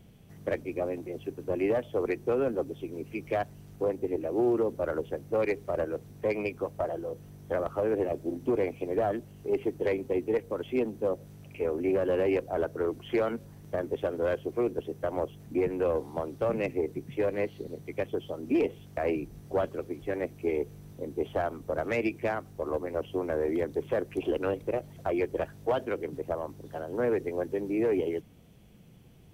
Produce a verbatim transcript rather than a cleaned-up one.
prácticamente en su totalidad, sobre todo en lo que significa fuentes de laburo para los actores, para los técnicos, para los trabajadores de la cultura en general. Ese treinta y tres por ciento que obliga a la ley a la producción está empezando a dar sus frutos. Estamos viendo montones de ficciones, en este caso son diez. Hay cuatro ficciones que empezaban por América, por lo menos una debía empezar, que es la nuestra. Hay otras cuatro que empezaban por Canal nueve, tengo entendido, y hay